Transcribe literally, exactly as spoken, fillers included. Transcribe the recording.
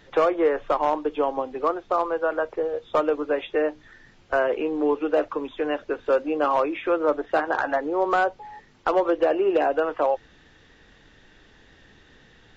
اعطای سهام به جاماندگان سهام عدالت سال گذشته این موضوع در کمیسیون اقتصادی نهایی شد و به صحن علنی اومد، اما به دلیل عدم توافق